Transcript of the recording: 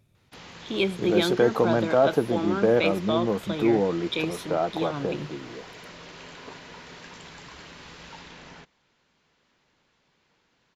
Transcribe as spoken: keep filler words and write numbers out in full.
He is the younger brother of former baseball player Jason Giambi.